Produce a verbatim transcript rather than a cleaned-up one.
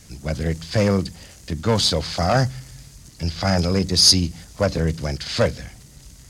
and whether it failed to go so far, and finally to see whether it went further.